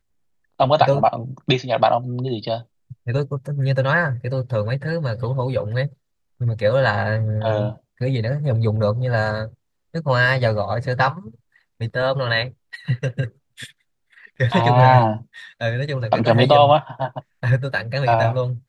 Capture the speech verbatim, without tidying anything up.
Ông có Thì tặng tôi bạn đi sinh nhật bạn ông cái gì chưa? thì tôi tôi- như tôi nói á, thì tôi thường mấy thứ mà cũng hữu dụng ấy, nhưng mà kiểu là ừ, Ờ. cái gì nữa dùng dùng được, như là nước hoa, dầu gội, sữa tắm, mì tôm rồi này. Kiểu nói chung là À, ừ, nói chung là cái tặng tôi chấm hay mì dùng. tôm á. Ừ, tôi tặng cả mì tôm À, luôn.